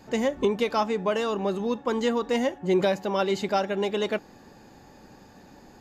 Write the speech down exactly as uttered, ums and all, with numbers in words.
हैं। इनके काफी बड़े और मजबूत पंजे होते हैं जिनका इस्तेमाल ये शिकार करने के लिए करते हैं।